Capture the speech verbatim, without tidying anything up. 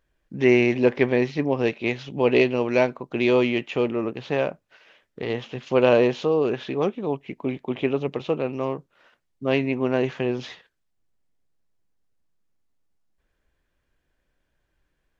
de lo que me decimos de que es moreno, blanco, criollo, cholo, lo que sea, este, fuera de eso, es igual que cualquier, cual- cualquier otra persona, no, no hay ninguna diferencia.